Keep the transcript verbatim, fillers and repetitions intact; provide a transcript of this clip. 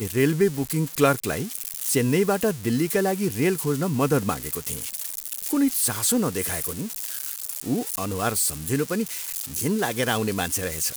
Railway booking क्लर्कलाई चेन्नईबाट दिल्लीका लागि rail खोज्न मद्दत मागेको थिएँ। कुनै चासो नदेखाएको नि। ऊ अनुहार सम्झिनु पनि घिन लागेर आउने मान्छे रहेछ।